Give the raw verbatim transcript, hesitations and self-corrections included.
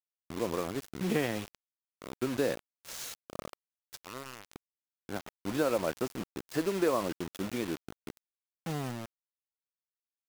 누가 뭐라 하겠습니까? 네. 어, 그런데 어, 저는 그냥 우리나라 말 썼으면 세종대왕을 좀 존중해 줬으면 음.